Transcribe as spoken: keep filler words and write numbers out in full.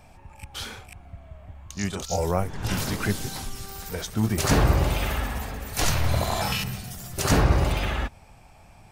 You just... Alright, it's decrypted. Let's do this.